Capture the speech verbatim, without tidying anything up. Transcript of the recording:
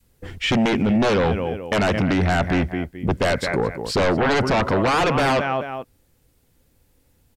should meet in the middle, and I can be happy with that score. So we're going to talk a lot about